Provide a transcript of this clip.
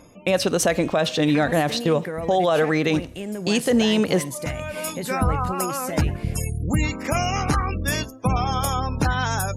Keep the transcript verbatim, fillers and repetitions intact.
answer the second question. You aren't going to have to do a whole lot of reading. Ethanine is... Israeli police say, we come this far.